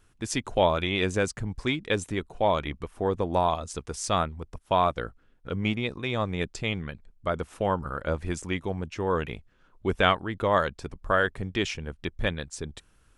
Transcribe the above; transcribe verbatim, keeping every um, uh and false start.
This equality is as complete as the equality before the laws of the Son with the Father, immediately on the attainment by the former of his legal majority, without regard to the prior condition of dependence. And